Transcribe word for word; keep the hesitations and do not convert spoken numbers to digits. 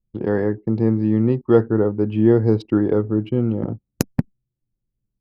The area contains a unique record of the geohistory of Virginia.